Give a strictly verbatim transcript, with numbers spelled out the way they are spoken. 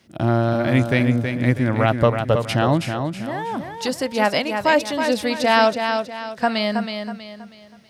Uh, anything, uh, anything, anything to wrap up about the challenge? No. Just if you have any questions, just reach out, come in.